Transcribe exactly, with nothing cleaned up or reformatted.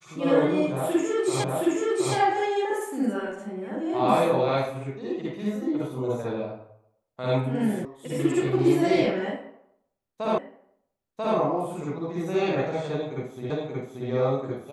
Yani sucuğu dışa sucuğu dışarıdan yemezsin zaten ya, yer Hayır, misin? olay sucuk değil ki, pizza yiyorsun mesela. Hani Hımm. E, sucuklu pizza yeme. Tamam, tamam o sucuklu pizza yeme, kaşarın kötüsü, yanın kötüsü, yağın kötüsü.